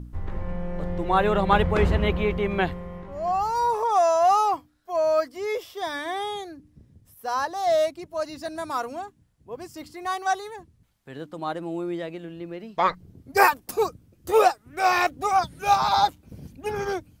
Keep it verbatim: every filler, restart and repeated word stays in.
और तुम्हारी और हमारी पोजीशन एक ही टीम में। ओहो, पोजीशन? साले एक ही पोजीशन में मारूंगा, वो भी सिक्सटी नाइन वाली में। फिर तो तुम्हारे मुंह में भी जाएगी लुल्ली मेरी।